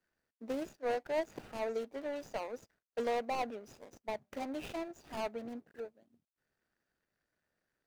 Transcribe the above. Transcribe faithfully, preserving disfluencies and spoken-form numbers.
These workers have little resource, labor abuses, but conditions have been improving.